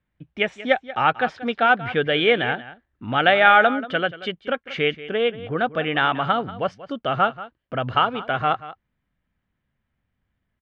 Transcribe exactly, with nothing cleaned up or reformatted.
इत्यस्य आकस्मिकाभ्युदयेन मलयाळम् चलच्चित्रक्षेत्रे गुणपरिणामः वस्तुतः प्रभावितः।